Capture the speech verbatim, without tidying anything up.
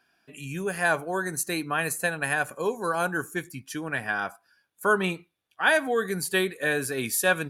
You have Oregon State minus ten and a half, over under fifty-two and a half. For me, I have Oregon State as a seven